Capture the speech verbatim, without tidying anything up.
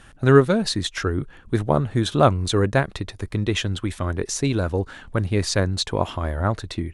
And the reverse is true with one whose lungs are adapted to the conditions we find at sea level when he ascends to a higher altitude.